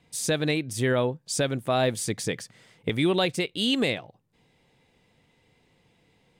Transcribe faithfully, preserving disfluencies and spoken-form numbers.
seven eight zero, seven five six six. If you would like to email